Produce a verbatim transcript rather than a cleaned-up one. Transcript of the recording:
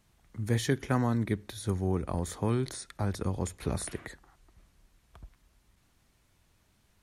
Wäscheklammern gibt es sowohl aus Holz als auch aus Plastik.